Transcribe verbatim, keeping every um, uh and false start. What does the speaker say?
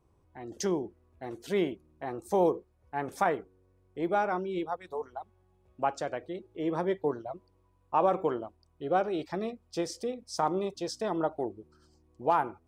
and two and three and four and five. এবার আমি এইভাবে ধরলাম বাচ্চাটাকে, এইভাবে করলাম, আবার করলাম। এবার এখানে চেস্টে, সামনে চেস্টে আমরা করব ওয়ান